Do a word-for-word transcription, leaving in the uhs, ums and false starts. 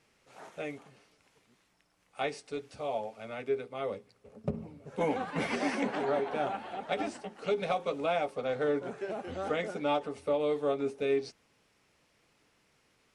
thing. I stood tall, and I did it my way. Boom. Right down. I just couldn't help but laugh when I heard Frank Sinatra fell over on the stage.